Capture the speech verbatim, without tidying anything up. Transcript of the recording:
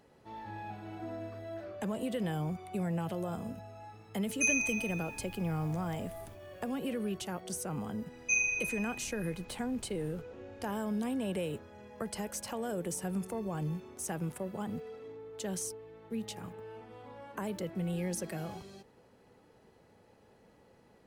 I want you to know you are not alone. And if you've been thinking about taking your own life, I want you to reach out to someone. If you're not sure who to turn to, dial nine eight eight or text hello to seven four one, seven four one. Just reach out. I did many years ago.